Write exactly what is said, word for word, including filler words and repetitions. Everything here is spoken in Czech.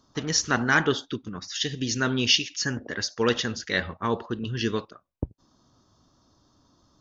Téměř snadná dostupnost všech významnějších center společenského a obchodního života.